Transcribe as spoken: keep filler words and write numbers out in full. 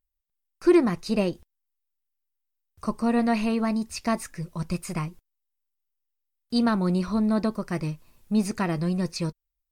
車きれい。心の平和に近づくお手伝い。今も日本のどこかで自らの命を